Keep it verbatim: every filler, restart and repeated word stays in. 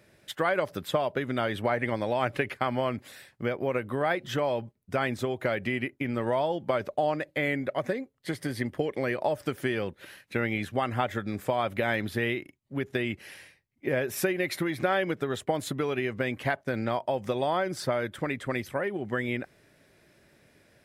straight off the top, even though he's waiting on the line to come on, about what a great job Dane Zorko did in the role, both on and, I think, just as importantly, off the field during his one hundred five games there with the uh, C next to his name, with the responsibility of being captain of the Lions. So twenty twenty-three will bring in